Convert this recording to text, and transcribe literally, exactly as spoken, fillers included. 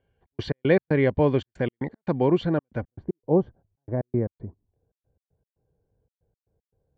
που σε ελεύθερη απόδοση στα ελληνικά θα μπορούσε να μεταφραστεί ως αγαλίαση.